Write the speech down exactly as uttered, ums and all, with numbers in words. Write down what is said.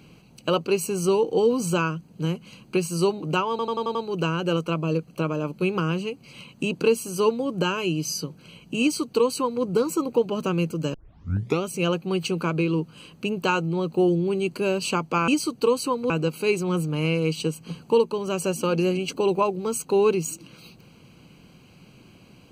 ela precisou ousar, né? Precisou dar uma mudada, ela trabalha, trabalhava com imagem e precisou mudar isso. E isso trouxe uma mudança no comportamento dela. Então, assim, ela que mantinha o cabelo pintado numa cor única, chapado. Isso trouxe uma mudada, fez umas mechas, colocou uns acessórios, a gente colocou algumas cores.